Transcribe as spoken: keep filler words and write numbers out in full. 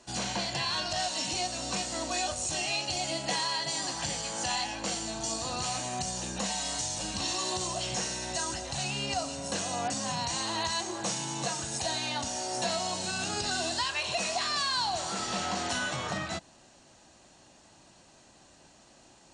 And I love to hear the whippoorwill singing at night and the crickets out in the wood. Ooh, don't it feel so right? Don't it sound so good? Let me hear y'all!